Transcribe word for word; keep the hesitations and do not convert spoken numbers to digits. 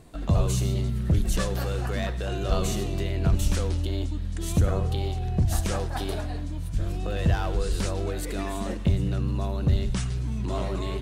Ocean, reach over, grab the lotion, then I'm stroking, stroking, stroking. But I was always gone in the morning, morning.